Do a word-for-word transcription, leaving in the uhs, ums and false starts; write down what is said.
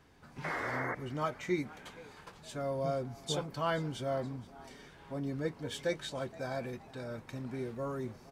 And it was not cheap. So uh, sometimes um, when you make mistakes like that, it uh, can be a very